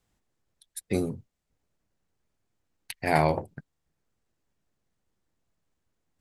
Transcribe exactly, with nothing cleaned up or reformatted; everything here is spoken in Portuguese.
Sim, real.